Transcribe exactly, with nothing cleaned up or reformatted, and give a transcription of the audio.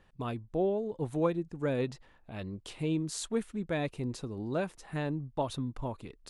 My ball avoided the red and came swiftly back into the left-hand bottom pocket.